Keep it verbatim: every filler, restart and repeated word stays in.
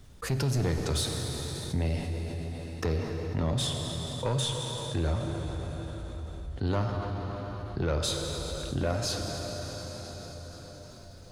Objetos directos: me, te, nos, os, la, la, los, las.